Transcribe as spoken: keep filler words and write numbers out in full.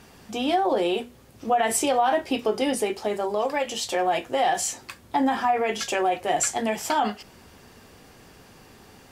D L E, what I see a lot of people do is they play the low register like this and the high register like this, and their thumb